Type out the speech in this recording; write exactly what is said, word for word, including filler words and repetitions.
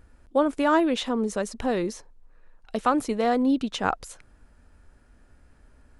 One of the Irish Hamleys, I suppose. I fancy they are needy chaps.